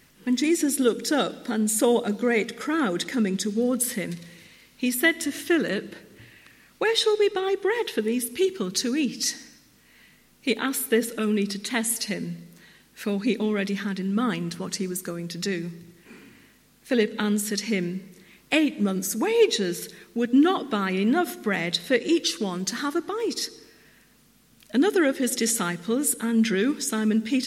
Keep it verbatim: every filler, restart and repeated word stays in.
When Jesus looked up and saw a great crowd coming towards him, he said to Philip, "Where shall we buy bread for these people to eat?" He asked this only to test him, for he already had in mind what he was going to do. Philip answered him, Eight months' wages would not buy enough bread for each one to have a bite." Another of his disciples, Andrew, Simon Peter's